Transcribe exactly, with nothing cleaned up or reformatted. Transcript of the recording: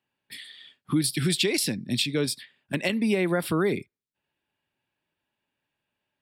who's, who's Jason? And she goes, an N B A referee.